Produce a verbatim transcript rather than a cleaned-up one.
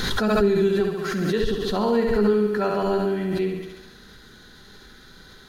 Скаты юзем пушинче социал экономика аталануинчен